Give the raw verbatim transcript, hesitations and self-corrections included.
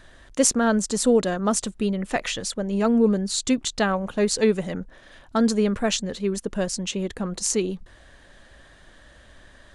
This man's disorder must have been infectious when the young woman stooped down close over him, under the impression that he was the person she had come to see.